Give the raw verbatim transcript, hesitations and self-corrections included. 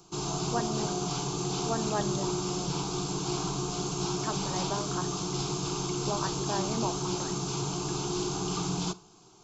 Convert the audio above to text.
วันหนึ่งวันวันหนึ่งทำอะไรบ้างคะลองอธิบายให้หมอฟังหน่อย